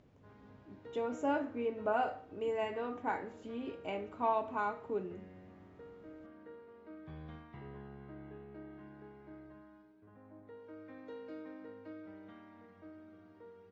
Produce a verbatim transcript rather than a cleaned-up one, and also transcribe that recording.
Joseph Grimberg Milenko Prvacki and Kuo Pao Kun